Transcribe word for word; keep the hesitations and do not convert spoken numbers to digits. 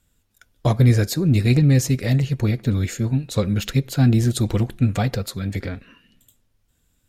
Organisationen, die regelmäßig ähnliche Projekte durchführen, sollten bestrebt sein, diese zu Produkten weiterzuentwickeln.